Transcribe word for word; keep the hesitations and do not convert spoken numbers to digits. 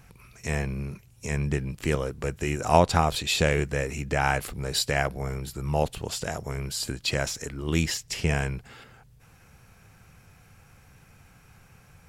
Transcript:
and and didn't feel it. But the autopsy showed that he died from those stab wounds, the multiple stab wounds to the chest, at least ten.